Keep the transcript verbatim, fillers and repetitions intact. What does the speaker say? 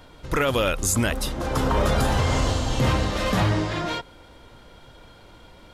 Право знать.